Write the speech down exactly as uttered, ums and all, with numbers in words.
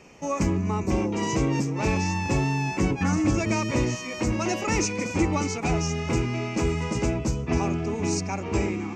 Mamma Celeste non si capisce, ma le fresche qui quando si veste. Porto scarpino